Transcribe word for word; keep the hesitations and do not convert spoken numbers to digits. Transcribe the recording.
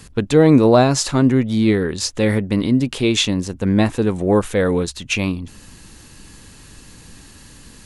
But during the last hundred years, there had been indications that the method of warfare was to change.